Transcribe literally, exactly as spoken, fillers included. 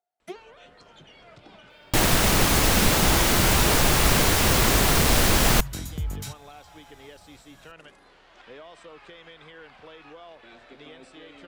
Last week in the S E C tournament. They also came in here and played well in the N C A A tournament.